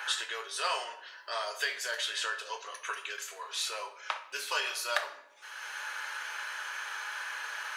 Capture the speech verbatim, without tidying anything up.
to go to zone, uh, things actually start to open up pretty good for us. So this play is um,